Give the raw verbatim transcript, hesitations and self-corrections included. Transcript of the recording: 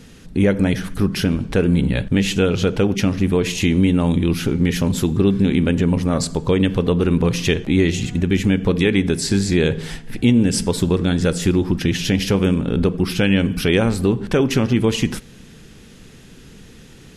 jak najkrótszym terminie. Myślę, że te uciążliwości miną już w miesiącu grudniu i będzie można spokojnie po dobrym boście jeździć. Gdybyśmy podjęli decyzję w inny sposób organizacji ruchu, czyli z częściowym dopuszczeniem przejazdu, te uciążliwości